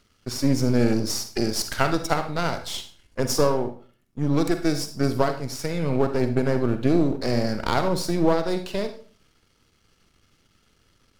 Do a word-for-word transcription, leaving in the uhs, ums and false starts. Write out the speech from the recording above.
this season is is kind of top notch. And so you look at this this Vikings team and what they've been able to do, and I don't see why they can't